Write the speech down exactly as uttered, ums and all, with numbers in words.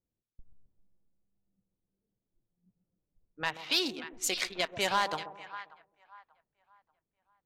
Ma fille, s'écria Peyrade.